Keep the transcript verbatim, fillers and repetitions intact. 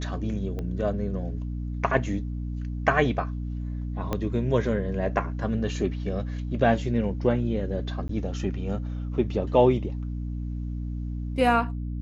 场地里，我们叫那种搭局搭一把，然后就跟陌生人来打，他们的水平一般去那种专业的场地的水平会比较高一点。对啊，